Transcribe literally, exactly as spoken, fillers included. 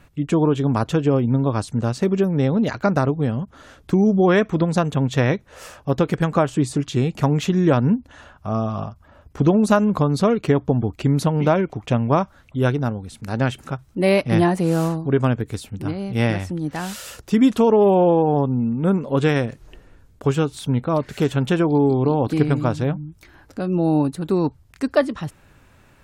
이쪽으로 지금 맞춰져 있는 것 같습니다. 세부적인 내용은 약간 다르고요. 두 후보의 부동산 정책 어떻게 평가할 수 있을지 경실련 어, 부동산 건설 개혁본부 김성달 국장과 이야기 나눠보겠습니다. 안녕하십니까? 네, 예, 안녕하세요. 오랜만에 뵙겠습니다. 네, 반갑습니다. 예. 티비토론은 어제 보셨습니까? 어떻게 전체적으로 어떻게 예. 평가하세요? 그러니까 뭐 저도 끝까지 봤.